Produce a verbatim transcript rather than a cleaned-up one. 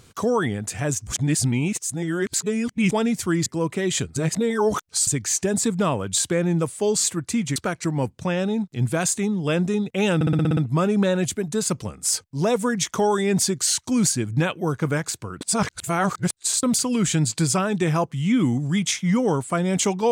Corient has twenty-three locations, extensive knowledge spanning the full strategic spectrum of planning, investing, lending, and money management disciplines. Leverage Corient's exclusive network of experts. Some solutions designed to help you reach your financial goals.